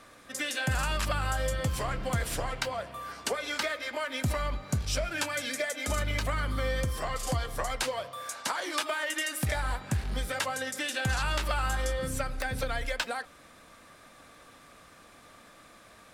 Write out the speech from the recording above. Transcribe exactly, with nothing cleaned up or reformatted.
It is an alpha, fraud boy, fraud boy. Where you get the money from? Show me where you get the money from, me. Fraud boy, fraud boy. How you buy this car? Mister Politician, alpha. Sometimes when I get black.